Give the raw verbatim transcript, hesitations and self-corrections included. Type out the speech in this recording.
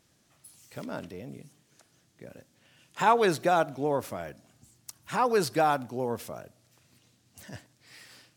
Come on, Dan, you got it. How is God glorified? How is God glorified?